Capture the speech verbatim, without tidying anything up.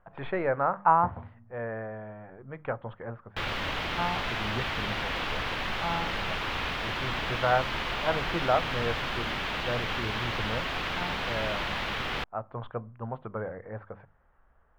till tjejerna. Ja. Eh, mycket att de ska älska sig. Ja. Det är jättemycket. Ja. Det finns tyvärr även killar, men jag tycker det är lite mer. Ja. Eh, att de, ska, de måste börja älska sig.